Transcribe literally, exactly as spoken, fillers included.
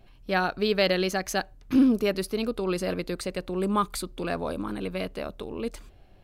Ja viiveiden lisäksi tietysti niin kuin tulliselvitykset ja tullimaksut tulee voimaan, eli V T O-tullit.